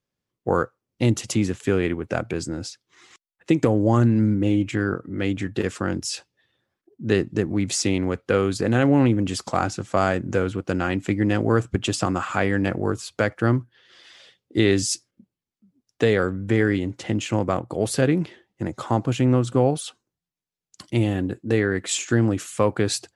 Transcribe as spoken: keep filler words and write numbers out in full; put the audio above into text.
or entities affiliated with that business. I think the one major, major difference that that we've seen with those, and I won't even just classify those with the nine-figure net worth, but just on the higher net worth spectrum, is they are very intentional about goal setting and accomplishing those goals. And they are extremely focused